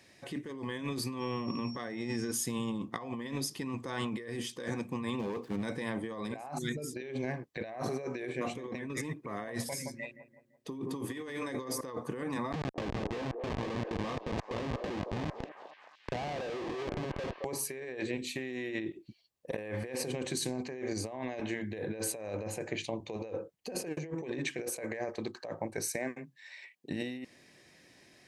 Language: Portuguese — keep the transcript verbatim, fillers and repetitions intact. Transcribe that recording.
Aqui, pelo menos, num, num país, assim, ao menos que não está em guerra externa com nenhum outro, né? Tem a violência. Graças mas... a Deus, né? Graças a Deus. Tá pelo menos em paz. Tu, tu viu aí o negócio da Ucrânia lá? Cara, eu com você, a gente é, vê essas notícias na televisão, né? De, de, dessa, dessa questão toda, dessa geopolítica, dessa guerra toda que está acontecendo. E